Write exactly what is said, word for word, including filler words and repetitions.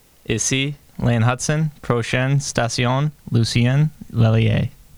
Issy, Lane Hudson, Prochaine Station, Lucien Lellier.